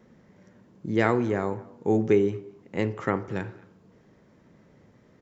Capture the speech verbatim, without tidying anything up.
Llao Llao Obey and Crumpler